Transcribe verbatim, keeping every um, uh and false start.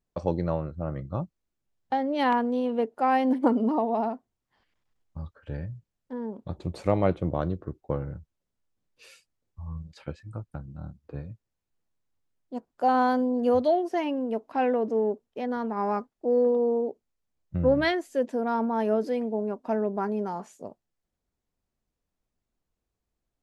거기 나오는 사람인가? 아니, 아니, 외과에는 안 나와. 아, 그래? 응. 아, 좀 드라마를 좀 많이 볼 걸. 아, 잘 생각이 안 나는데. 약간 여동생 역할로도 꽤나 나왔고, 음, 로맨스 드라마 여주인공 역할로 많이 나왔어.